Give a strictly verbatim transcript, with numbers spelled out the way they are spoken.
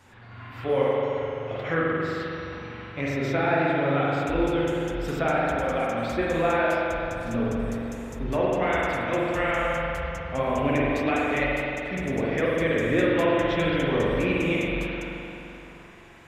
for a purpose. And societies were a lot smoother, societies were a lot more civilized, no low crime to no crime. Um, when it was like that, people were healthier, they lived longer, children were obedient.